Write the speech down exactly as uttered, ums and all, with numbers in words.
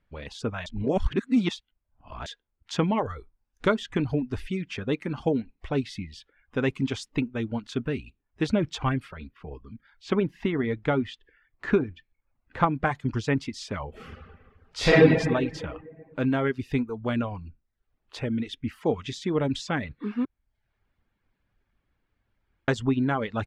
where so they look at these tomorrow. Ghosts can haunt the future. They can haunt places that they can just think they want to be. There's no time frame for them. So in theory, a ghost could come back and present itself ten minutes later and know everything that went on ten minutes before. Do you see what I'm saying? Mm-hmm. As we know it, like